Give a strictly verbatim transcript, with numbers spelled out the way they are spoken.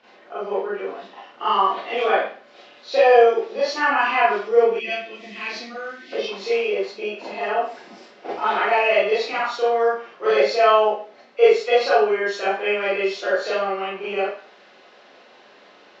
of what we're doing. Um, anyway, so this time I have a real beat up looking Heisenberg. As you can see, it's beat to hell. Um, I got it at a discount store where they sell, it's, they sell weird stuff, but anyway, they just start selling like beat up